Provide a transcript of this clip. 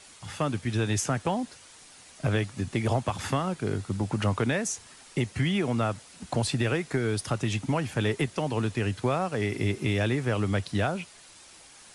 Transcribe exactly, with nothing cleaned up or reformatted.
Enfin, depuis les années cinquante, avec des, des grands parfums que, que beaucoup de gens connaissent. Et puis, on a considéré que stratégiquement, il fallait étendre le territoire et, et, et aller vers le maquillage.